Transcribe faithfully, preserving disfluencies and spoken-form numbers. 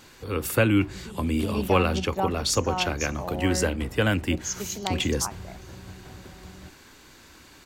felül, ami a vallásgyakorlás szabadságának a győzelmét jelenti, úgyhogy ezt